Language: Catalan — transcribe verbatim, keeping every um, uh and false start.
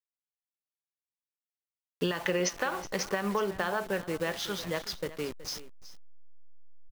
La cresta està envoltada per diversos llacs petits.